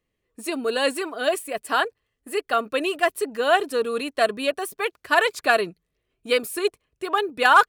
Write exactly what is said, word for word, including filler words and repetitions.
ز ملٲزم ٲسۍ یژھان ز کمپنی گژھِ غٲر ضروری تربیتس پیٹھ خرچ کرٕنۍ ییٚمہ سۭتۍ تمن بیٛاکھ